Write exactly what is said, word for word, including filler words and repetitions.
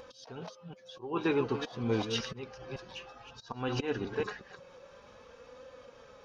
Сургуулийг нь төгссөн байж нэг сомельер гэдэг.